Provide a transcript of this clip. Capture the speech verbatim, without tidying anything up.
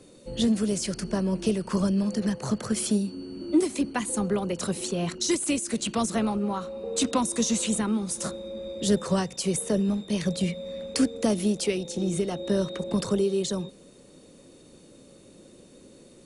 Je ne voulais surtout pas manquer le couronnement de ma propre fille. Ne fais pas semblant d'être fière. Je sais ce que tu penses vraiment de moi. Tu penses que je suis un monstre. Je crois que tu es seulement perdue. Toute ta vie, tu as utilisé la peur pour contrôler les gens.